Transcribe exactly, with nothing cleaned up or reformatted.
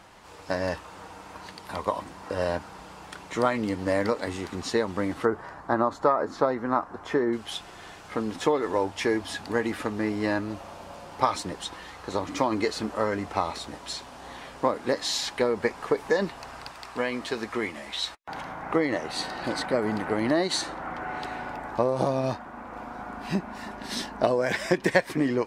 Uh, I've got uh, geranium there, look, as you can see I'm bringing through, and I've started saving up the tubes from the toilet roll tubes ready for me um, parsnips, because I'll try and get some early parsnips. Right, let's go a bit quick then. Round to the greenhouse. Greenhouse, let's go in the greenhouse. Oh, oh well, it definitely look